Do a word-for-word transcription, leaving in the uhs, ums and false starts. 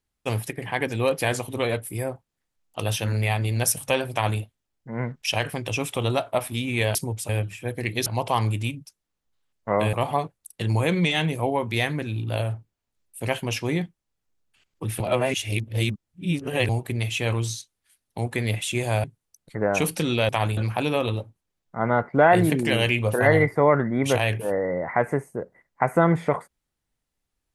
طب افتكر حاجة دلوقتي عايز اخد رأيك فيها، علشان يعني الناس اختلفت عليها. مم. مش عارف انت شفت ولا لأ، في اسمه بس مش فاكر اسم مطعم جديد. آه، اه. راحة. المهم يعني هو بيعمل آه، فراخ مشوية. والفراخ مش هيبقى هيبقى ممكن نحشيها رز، ممكن يحشيها. كده. شفت التعليق المحل ده ولا لأ؟ انا طلع الفكرة لي غريبة طلع لي فأنا صور ليه، مش بس عارف. آه، حاسس حاسس انا مش شخص